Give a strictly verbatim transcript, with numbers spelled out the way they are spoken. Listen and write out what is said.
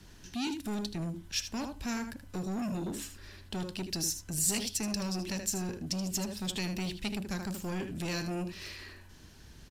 Gespielt wird im Sportpark Ronhof. Dort gibt es sechzehntausend Plätze, die selbstverständlich pickepacke voll werden.